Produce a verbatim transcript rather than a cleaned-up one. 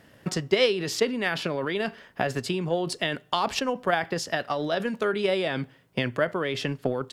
Today, the City National Arena as the team holds an optional practice at eleven thirty a m in preparation for